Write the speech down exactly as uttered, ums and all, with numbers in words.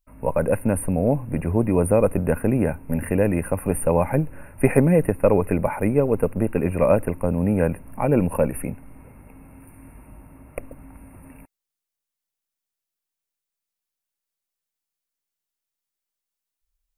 وقد أثنى سموه بجهود وزارة الداخلية من خلال خفر السواحل في حماية الثروة البحرية وتطبيق الإجراءات القانونية على المخالفين.